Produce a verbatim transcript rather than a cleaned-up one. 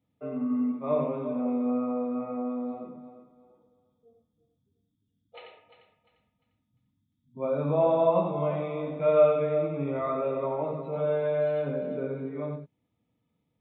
فرجا وإذا دعيت بإني على العسر لليسر